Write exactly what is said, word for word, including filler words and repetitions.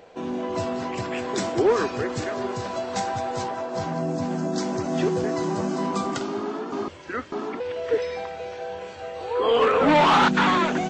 Water breaking out. Look.